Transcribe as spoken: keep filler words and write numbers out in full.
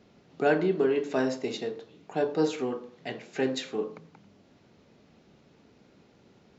Brani Marine Fire Station Cyprus Road and French Road